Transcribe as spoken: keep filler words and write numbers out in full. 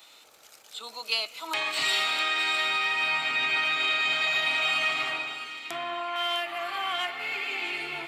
조국의 평화.